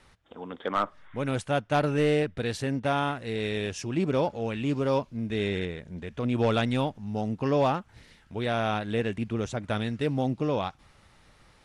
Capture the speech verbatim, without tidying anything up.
Egunon, Chema. Bueno, esta tarde presenta eh, su libro, o el libro de, de Toni Bolaño, Moncloa. Voy a leer el título exactamente, Moncloa.